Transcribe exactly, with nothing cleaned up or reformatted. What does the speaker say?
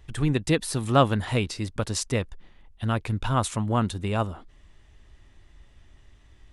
Between the depths of love and hate is but a step, and I can pass from one to the other.